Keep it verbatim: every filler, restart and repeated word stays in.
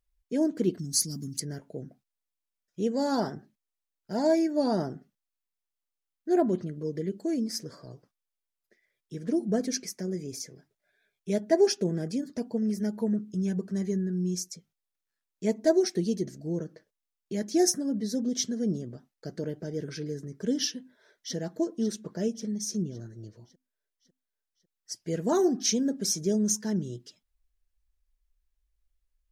и он крикнул слабым тенорком: «Иван! А, Иван!» Но работник был далеко и не слыхал. И вдруг батюшке стало весело. И от того, что он один в таком незнакомом и необыкновенном месте, и от того, что едет в город, и от ясного безоблачного неба, которое поверх железной крыши широко и успокоительно синело на него. Сперва он чинно посидел на скамейке,